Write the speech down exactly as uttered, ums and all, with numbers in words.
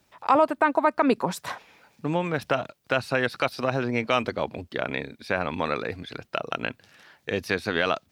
Aloitetaanko vaikka Mikosta? No mun mielestä tässä, jos katsotaan Helsingin kantakaupunkia, niin sehän on monelle ihmiselle tällainen. Itse asiassa vielä